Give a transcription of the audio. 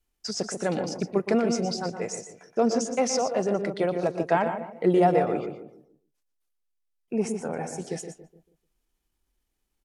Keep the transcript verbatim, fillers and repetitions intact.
sus extremos y por qué no lo hicimos antes. Entonces, eso es de lo que quiero platicar el día de hoy. Listo, ahora sí que